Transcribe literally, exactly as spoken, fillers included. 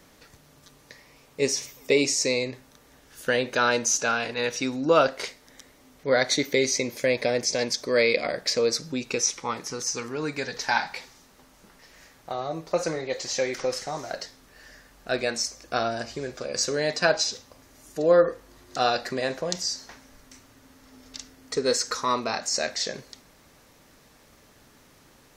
is facing Frank Einstein. And if you look, we're actually facing Frank Einstein's gray arc, so his weakest point. So this is a really good attack. Um, plus I'm going to get to show you close combat against uh, human players. So we're going to attach four uh, command points to this combat section.